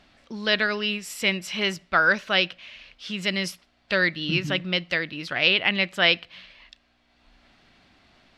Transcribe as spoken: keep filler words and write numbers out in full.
literally since his birth. Like, he's in his thirties, mm-hmm. like mid thirties, right? And it's like,